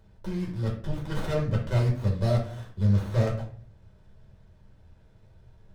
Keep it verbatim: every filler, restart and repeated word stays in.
לטוס לכאן בקיץ הבא למסע